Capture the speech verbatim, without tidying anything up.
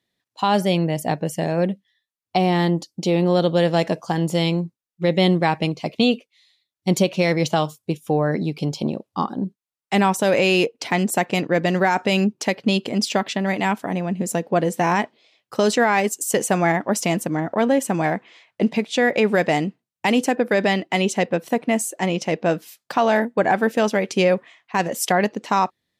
pausing this episode and doing a little bit of like a cleansing ribbon wrapping technique and take care of yourself before you continue on. And also a ten second ribbon wrapping technique instruction right now for anyone who's like, what is that? Close your eyes, sit somewhere or stand somewhere or lay somewhere and picture a ribbon, any type of ribbon, any type of thickness, any type of color, whatever feels right to you. Have it start at the top